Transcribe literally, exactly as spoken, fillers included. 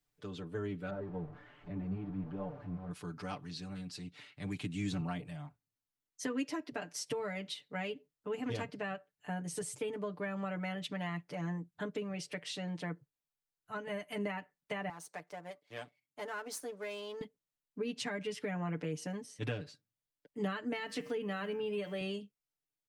Those are very valuable, and they need to be built in order for drought resiliency, and we could use them right now. So we talked about storage, right? But we haven't yeah. talked about uh, the Sustainable Groundwater Management Act and pumping restrictions or on the, and that that aspect of it. Yeah. And obviously rain recharges groundwater basins. It does. Not magically, not immediately.